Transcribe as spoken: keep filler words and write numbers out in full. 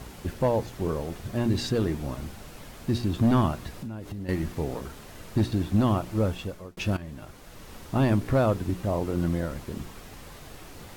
a false world and a silly one. This is not nineteen eighty-four. This is not Russia or China. I am proud to be called an American.